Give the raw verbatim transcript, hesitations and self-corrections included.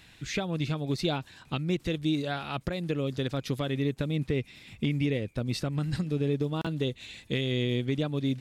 riusciamo diciamo così a, a mettervi a, a prenderlo e te le faccio fare direttamente in diretta. Mi sta mandando delle domande, eh, vediamo di